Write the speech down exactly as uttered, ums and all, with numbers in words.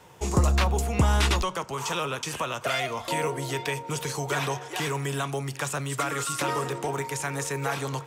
Compro, la acabo fumando. Toca ponchalo, la chispa la traigo. Quiero billete, no estoy jugando. Quiero mi Lambo, mi casa, mi barrio. Si salgo de pobre que sea en escenario, no